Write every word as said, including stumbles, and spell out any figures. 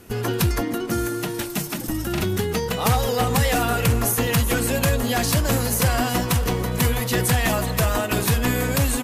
Ağlama yarım, sil gözünün yaşını sen. Gül keçe yattan özünü üzme.